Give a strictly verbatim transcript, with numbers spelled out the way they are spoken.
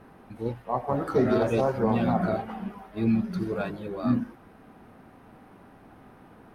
ngo ukarare ku myaka y'umuturanyi wawe